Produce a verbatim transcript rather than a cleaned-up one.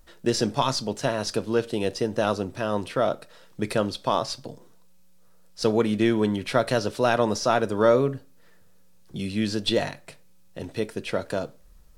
This impossible task of lifting a ten thousand pound truck becomes possible. So what do you do when your truck has a flat on the side of the road? You use a jack and pick the truck up.